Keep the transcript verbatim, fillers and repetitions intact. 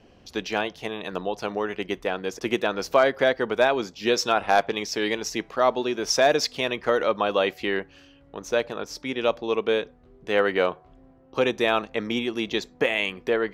the giant cannon and the multi-mortar to get down this to get down this firecracker, but that was just not happening. So you're gonna see probably the saddest cannon cart of my life here. One second, let's speed it up a little bit. There we go. Put it down immediately, just bang. There we